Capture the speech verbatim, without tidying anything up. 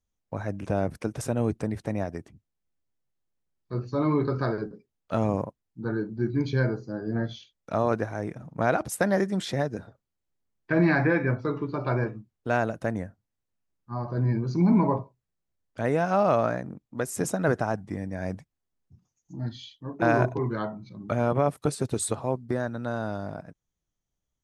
واحد بتاع في تالتة ثانوي والتاني في تانية اعدادي. تالتة ثانوي وتالتة إعدادي. اه. ده ده اتنين شهادة السنة دي، ماشي. اه دي حقيقة، ما لا بس تانية اعدادي مش شهادة. تانية إعدادي، أنا فاكر تالتة إعدادي. لا لا تانية. أه تانية بس مهمة برضه. هي اه يعني بس سنة بتعدي يعني عادي. ماشي، هو كله آه. كله بيعدي إن شاء الله. آه بقى في قصة الصحاب دي، يعني أنا